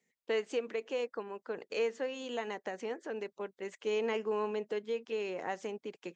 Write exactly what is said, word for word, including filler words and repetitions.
Entonces, siempre quedé como con eso y la natación son deportes que en algún momento llegué a sentir que